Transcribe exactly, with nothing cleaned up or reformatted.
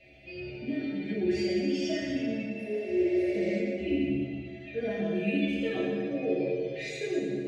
入神山，红玉，老鱼跳过树。